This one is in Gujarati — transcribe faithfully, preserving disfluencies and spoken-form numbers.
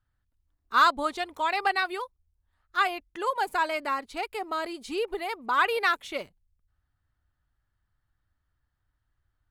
આ ભોજન કોણે બનાવ્યું? આ એટલું મસાલેદાર છે કે મારી જીભને બાળી નાખશે.